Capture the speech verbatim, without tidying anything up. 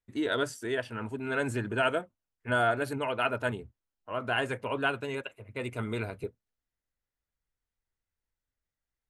دقيقه بس ايه، عشان المفروض ان انا انزل البتاع ده. احنا لازم نقعد قعده تانيه. خلاص، ده عايزك تقعد لي قعده تانيه تحكي الحكايه دي، كملها كده.